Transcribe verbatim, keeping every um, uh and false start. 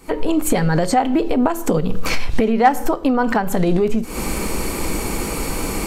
insieme ad Acerbi e Bastoni. Per il resto, in mancanza dei due titoli